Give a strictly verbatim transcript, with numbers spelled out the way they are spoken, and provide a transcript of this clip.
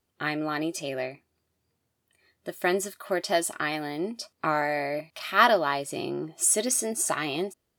I'm Lonnie Taylor. The Friends of Cortes Island are catalyzing citizen science